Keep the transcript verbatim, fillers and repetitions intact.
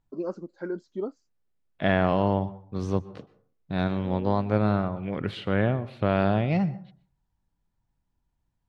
ودي اصلا كنت تحل ام سي كيو بس. اه آه، بالظبط. يعني الموضوع اه. عندنا مقرف شوية فيعني.